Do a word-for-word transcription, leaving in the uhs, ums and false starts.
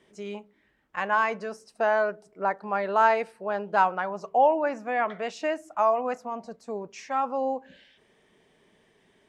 And I just felt like my life went down. I was always very ambitious. I always wanted to travel.